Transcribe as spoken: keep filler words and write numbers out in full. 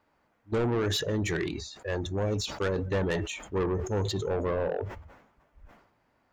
Numerous injuries and widespread damage were reported overall.